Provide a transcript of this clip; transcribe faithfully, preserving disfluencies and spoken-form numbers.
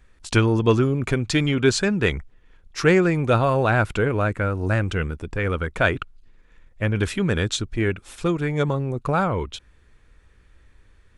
Still the balloon continued ascending, trailing the hull after like a lantern at the tail of a kite, and in a few minutes appeared floating among the clouds.